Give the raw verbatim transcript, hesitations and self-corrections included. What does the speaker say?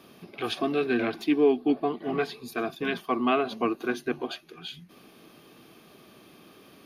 Los fondos del archivo ocupan unas instalaciones formadas por tres depósitos.